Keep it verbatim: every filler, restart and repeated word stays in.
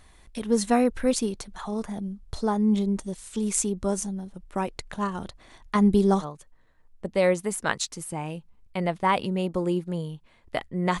It was very pretty to behold him plunge into the fleecy bosom of a bright cloud, and be lost. But there is this much to say, and of that you may believe me, that nothing